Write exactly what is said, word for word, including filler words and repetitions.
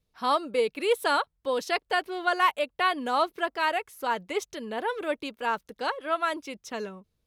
हम बेकरीसँ पोषक तत्ववला एकटा नव प्रकारक स्वादिष्ट नरम रोटी प्राप्त कऽ रोमांचित छलहुँ।